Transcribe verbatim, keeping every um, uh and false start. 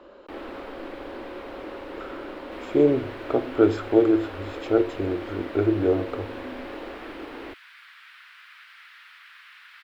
фильм как происходит зачатие ребенка